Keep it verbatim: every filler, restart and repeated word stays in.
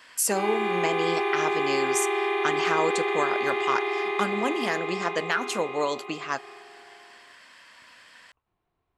So many avenues on how to pour out your pot. On one hand, we have the natural world. We have